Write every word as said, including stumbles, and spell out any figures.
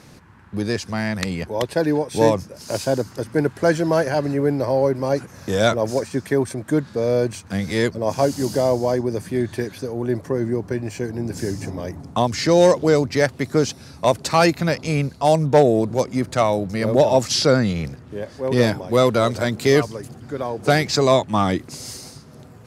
with this man here. Well, I'll tell you what, Sid, it's, had a, it's been a pleasure, mate, having you in the hide, mate. Yeah. And I've watched you kill some good birds. Thank you. And I hope you'll go away with a few tips that will improve your pigeon shooting in the future, mate. I'm sure it will, Jeff, because I've taken it in on board what you've told me well and what done. I've seen. Yeah, well yeah, done, mate. Well done, thank you. Lovely. Good old boy. Thanks a lot, mate.